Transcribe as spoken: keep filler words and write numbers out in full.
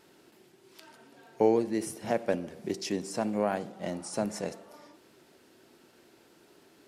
All this happened between sunrise and sunset.